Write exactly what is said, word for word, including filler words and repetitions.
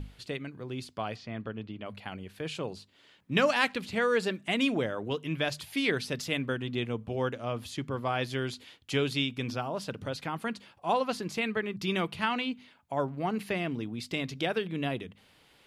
Statement released by San Bernardino County officials. No act of terrorism anywhere will invest fear, said San Bernardino Board of Supervisors Josie Gonzalez at a press conference. All of us in San Bernardino County are one family. We stand together, united.